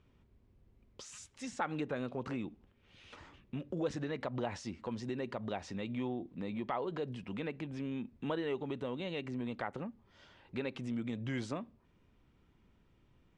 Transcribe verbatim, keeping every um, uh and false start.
Si ça me geta rencontré yo. Ou c'est des nèg qui brassé, comme si des nèg qui brassé, nèg yo, nèg yo pas regret du tout. Gen nèg qui dit mandé nèg combien de temps, gen nèg qui dit yo gen quatre ans, gen nèg qui dit yo gen deux ans.